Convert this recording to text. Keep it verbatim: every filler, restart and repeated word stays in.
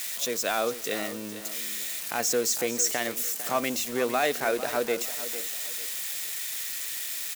projects out, and as those things kind of come into real life, how how they